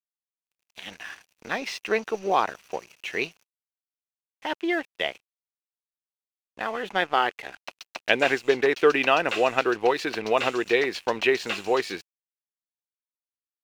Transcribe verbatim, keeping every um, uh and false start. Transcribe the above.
And a nice drink of water for you, Tree. Happy Earth Day. Now where's my vodka? And that has been day thirty-nine of one hundred Voices in one hundred days from Jason's Voices.